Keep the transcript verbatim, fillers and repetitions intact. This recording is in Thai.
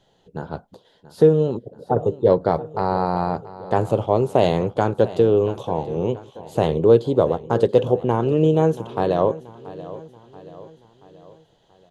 นะครับซึ่งอาจจะเกี่ยวกับอ่าการสะท้อนแสงการกระเจิงของแสงด้วยที่แบบว่าอาจจะกระทบน้ำนู่นนี่นั่นสุดท้ายแล้ว